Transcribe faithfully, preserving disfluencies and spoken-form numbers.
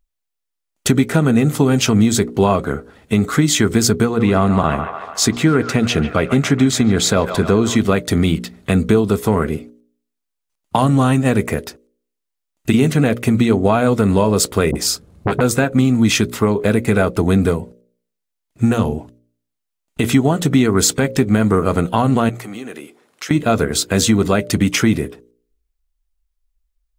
To become an influential music blogger, increase your visibility online, secure attention by introducing yourself to those you'd like to meet, and build authority. Online etiquette. The internet can be a wild and lawless place, but does that mean we should throw etiquette out the window? No. If you want to be a respected member of an online community, treat others as you would like to be treated.